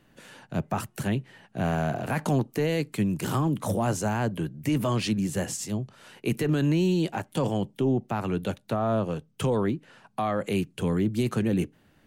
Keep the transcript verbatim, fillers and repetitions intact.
euh, par train, euh, racontait qu'une grande croisade d'évangélisation était menée à Toronto par le docteur Torrey, R A Torrey, bien connu à l'époque,